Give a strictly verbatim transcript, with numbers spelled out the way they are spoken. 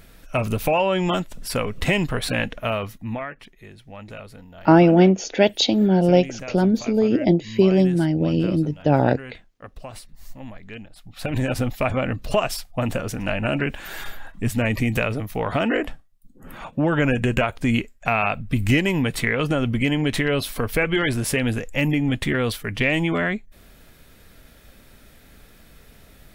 of the following month, so ten percent of March is one thousand nine hundred. I went stretching my legs clumsily and feeling my way in the dark. Or plus, oh my goodness, seventeen thousand five hundred plus one thousand nine hundred is nineteen thousand four hundred. We're going to deduct the uh, beginning materials. Now, the beginning materials for February is the same as the ending materials for January.